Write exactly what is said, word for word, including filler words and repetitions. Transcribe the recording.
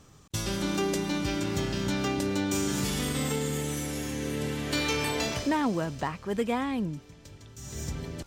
Now we're back with the gang.